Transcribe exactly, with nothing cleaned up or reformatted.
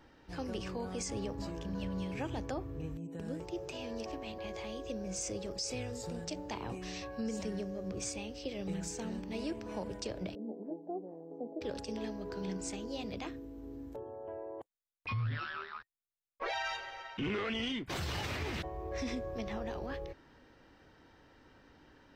Không bị khô khi sử dụng kiềm dầu nhờn rất là tốt. Bước tiếp theo như các bạn đã thấy thì mình sử dụng serum tinh chất tạo. Mình thường dùng vào buổi sáng khi rửa mặt xong. Nó giúp hỗ trợ đẩy mụn rất tốt, sẽ tiết lộ chân lông và còn làm sáng da nữa đó. Mình hậu đậu quá.